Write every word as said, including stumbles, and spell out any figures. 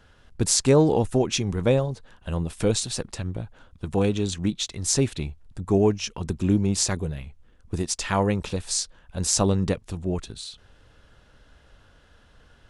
But skill or fortune prevailed, and on the first of September, the voyagers reached in safety the gorge of the gloomy Saguenay, with its towering cliffs and sullen depth of waters.